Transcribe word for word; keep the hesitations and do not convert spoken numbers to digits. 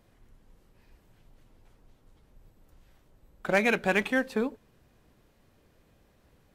Could I get a pedicure too?